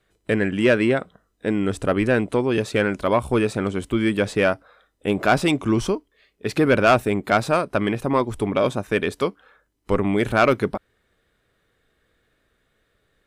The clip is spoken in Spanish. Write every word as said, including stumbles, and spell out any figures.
en el día a día, en nuestra vida, en todo, ya sea en el trabajo, ya sea en los estudios, ya sea en casa incluso. Es que es verdad, en casa también estamos acostumbrados a hacer esto, por muy raro que pase.